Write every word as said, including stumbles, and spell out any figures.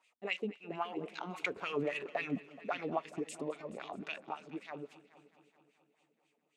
And I think now, like after COVID, and I mean, obviously it's still going on, but as we have